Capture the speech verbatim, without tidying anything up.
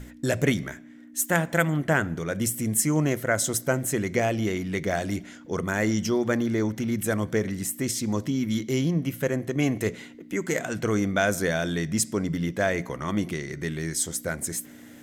La prima: sta tramontando la distinzione fra sostanze legali e illegali. Ormai i giovani le utilizzano per gli stessi motivi e indifferentemente, più che altro in base alle disponibilità economiche delle sostanze stesse.